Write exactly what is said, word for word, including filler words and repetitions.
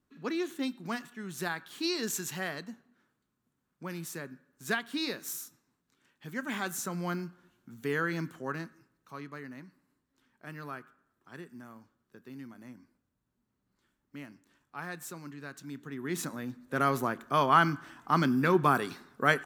What do you think went through Zacchaeus' head when he said, Zacchaeus? Have you ever had someone very important call you by your name? And you're like, I didn't know that they knew my name. Man, I had someone do that to me pretty recently that I was like, oh, I'm I'm a nobody, right?